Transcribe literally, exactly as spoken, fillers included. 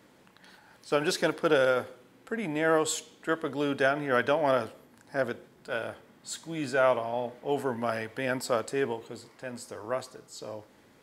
So I'm just going to put a pretty narrow strip of glue down here. I don't want to have it uh, squeeze out all over my bandsaw table because it tends to rust it. So